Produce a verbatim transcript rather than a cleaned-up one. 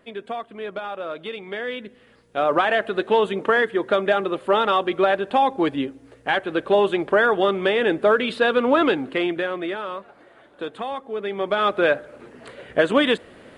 To talk to me about uh, getting married, uh, right after the closing prayer, if you'll come down to the front, I'll be glad to talk with you. After the closing prayer, one man and thirty-seven women came down the aisle to talk with him about that. As we just